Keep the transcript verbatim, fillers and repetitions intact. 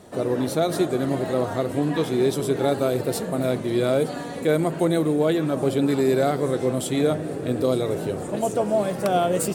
Carbonizarse y tenemos que trabajar juntos y de eso se trata esta semana de actividades que además pone a Uruguay en una posición de liderazgo reconocida en toda la región. ¿Cómo tomó esta decisión?